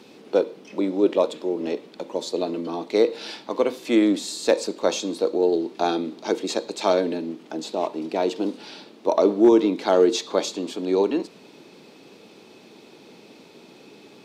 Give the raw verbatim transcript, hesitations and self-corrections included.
but we would like to broaden it across the London market. I've got a few sets of questions that will um, hopefully set the tone and, and start the engagement, but I would encourage questions from the audience.